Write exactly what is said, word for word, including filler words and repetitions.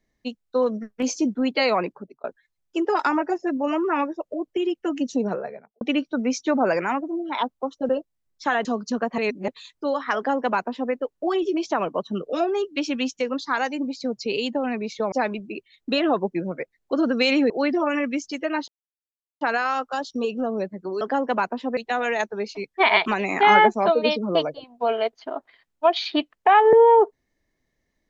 অতিরিক্ত বৃষ্টি দুইটাই অনেক ক্ষতিকর। কিন্তু আমার কাছে বললাম না, আমার কাছে অতিরিক্ত কিছুই ভালো লাগে না, অতিরিক্ত বৃষ্টিও ভালো লাগে না। আমার কাছে মনে হয় এক পশলা সারা ঝকঝকা থাকে, তো হালকা হালকা বাতাস হবে, তো ওই জিনিসটা আমার পছন্দ। অনেক বেশি বৃষ্টি, একদম সারাদিন বৃষ্টি হচ্ছে, এই ধরনের বৃষ্টি হচ্ছে, আমি বি- বের হবো কিভাবে? কোথাও তো বেরই হই ওই ধরনের বৃষ্টিতে না। সারা আকাশ মেঘলা হয়ে থাকে, ওই হালকা হালকা বাতাস হবে, এটা আবার এত বেশি হ্যাঁ, মানে এটা আমার কাছে অত তুমি বেশি ভালো লাগে ঠিকই না। বলেছো। আমার শীতকাল